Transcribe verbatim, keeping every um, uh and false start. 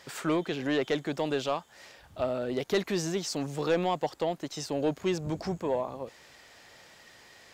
Flo, que j'ai lu il y a quelques temps déjà. Euh, il y a quelques idées qui sont vraiment importantes et qui sont reprises beaucoup par,